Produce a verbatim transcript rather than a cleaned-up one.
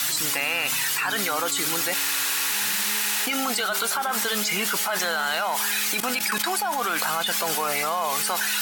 근데 다른 여러 질문들 이 문제가 또 사람들은 제일 급하잖아요. 이분이 교통사고를 당하셨던 거예요. 그래서